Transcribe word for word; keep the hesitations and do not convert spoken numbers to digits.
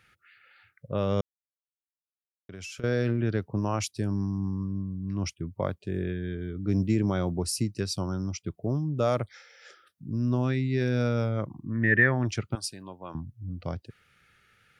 greșeli, recunoaștem, nu știu, poate gândiri mai obosite sau mai nu știu cum, dar noi mereu încercăm să inovăm în toate.